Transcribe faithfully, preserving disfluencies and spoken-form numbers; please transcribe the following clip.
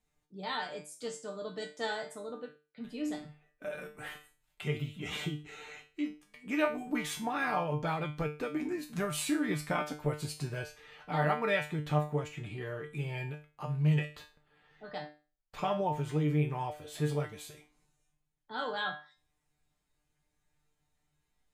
Yeah, it's just a little bit, uh, it's a little bit confusing. Uh, Katie, you know, we smile about it, but I mean, these, there are serious consequences to this. All right, I'm going to ask you a tough question here in a minute. Okay. Tom Wolfe is leaving office. His legacy. Oh, wow.